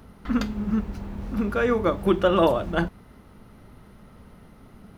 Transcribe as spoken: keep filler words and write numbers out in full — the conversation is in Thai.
มันก็อยู่กับคุณตลอดนะ